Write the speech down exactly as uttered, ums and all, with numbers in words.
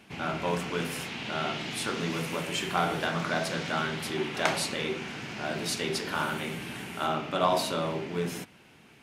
uh, both with uh, certainly with what the Chicago Democrats have done to devastate uh, the state's economy, uh, but also with